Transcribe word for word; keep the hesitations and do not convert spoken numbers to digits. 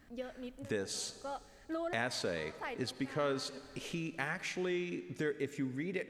this essay is because he actually, there, if you read it